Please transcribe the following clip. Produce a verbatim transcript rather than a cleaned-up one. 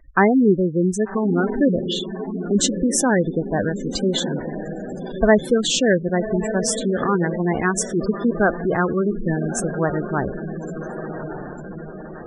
I am neither whimsical nor prudish, and should be sorry to get that reputation. But I feel sure that I can trust to your honor when I ask you to keep up the outward appearance of wedded life.